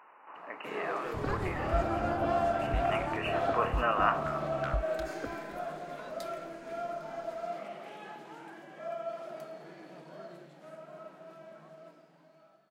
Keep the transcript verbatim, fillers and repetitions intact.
Ok, on put this, this notification personal lah.